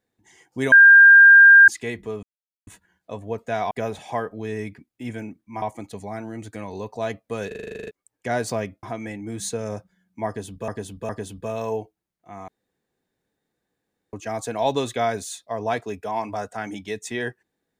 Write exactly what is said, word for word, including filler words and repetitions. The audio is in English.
we don't escape of of what that Gus Hartwig, even my offensive line room is going to look like. But guys like Mohamed Musa, Marcus Marcus Marcus Bowe, uh, Johnson, all those guys are likely gone by the time he gets here.